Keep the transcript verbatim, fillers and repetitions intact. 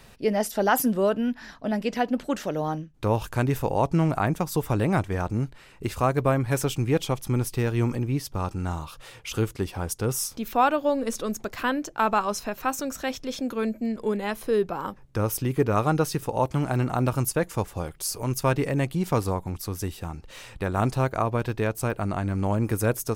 ihr Nest verlassen würden und dann geht halt eine Brut verloren. Doch kann die Verordnung einfach so verlängert werden? Ich frage beim Hessischen Wirtschaftsministerium in Wiesbaden nach. Schriftlich heißt es: Die Forderung ist uns bekannt, aber aus verfassungsrechtlichen Gründen unerfüllbar. Das liege daran, dass die Verordnung einen anderen Zweck verfolgt, und zwar die Energieversorgung zu sichern. Der Landtag arbeitet derzeit an einem neuen Gesetz, das